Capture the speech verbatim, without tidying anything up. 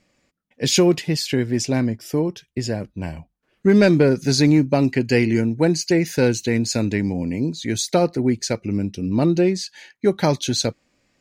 A Short History of Islamic Thought is out now. Remember, there's a new Bunker daily on Wednesday, Thursday and Sunday mornings, your Start the Week supplement on Mondays, your Culture supplement